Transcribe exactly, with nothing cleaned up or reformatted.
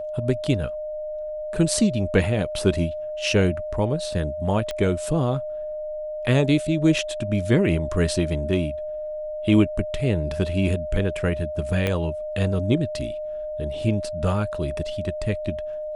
a beginner. Conceding perhaps that he showed promise and might go far, and if he wished to be very impressive indeed, he would pretend that he had penetrated the veil of anonymity and hint darkly that he detected